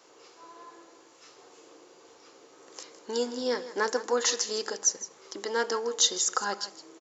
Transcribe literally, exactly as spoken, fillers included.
не не надо больше двигаться тебе надо лучше искать